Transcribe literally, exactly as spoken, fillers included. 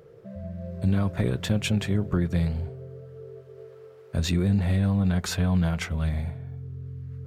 And now pay attention to your breathing as you inhale and exhale naturally.